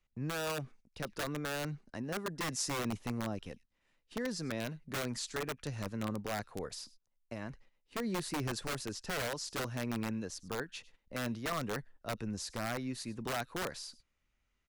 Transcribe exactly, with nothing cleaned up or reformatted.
No, kept on the man, I never did see anything like it. Here is a man going straight up to heaven on a black horse, and here you see his horse's tail still hanging in this birch, and yonder, up in the sky, you see the black horse.